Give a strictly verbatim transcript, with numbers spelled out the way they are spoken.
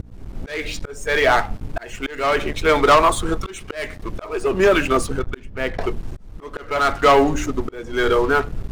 Nesta Série A. Acho legal a gente lembrar o nosso retrospecto, tá mais ou menos nosso retrospecto no Campeonato Gaúcho do Brasileirão, né?